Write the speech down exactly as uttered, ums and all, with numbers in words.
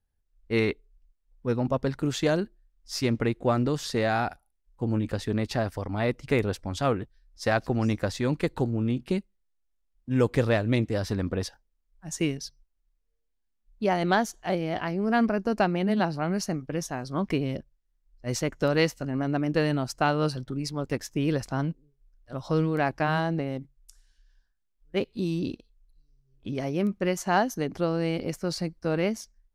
eh, juega un papel crucial siempre y cuando sea comunicación hecha de forma ética y responsable, sea comunicación que comunique lo que realmente hace la empresa. Así es. Y además eh, hay un gran reto también en las grandes empresas, ¿no? Que hay sectores tremendamente denostados, el turismo, el textil, están el ojo del huracán, de, de, y, y hay empresas dentro de estos sectores